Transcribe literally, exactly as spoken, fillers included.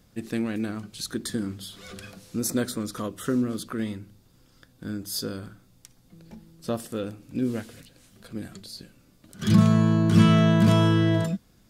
Anything right now, just good tunes. And this next one is called Primrose Green, and it's uh, it's off the new record coming out soon.